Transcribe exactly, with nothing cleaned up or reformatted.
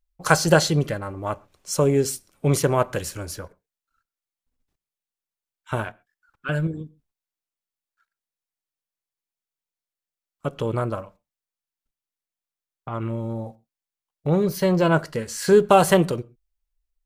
貸し出しみたいなのもあ、そういうお店もあったりするんですよ。はい。あれも、あと、なんだろう。あの、温泉じゃなくて、スーパー銭湯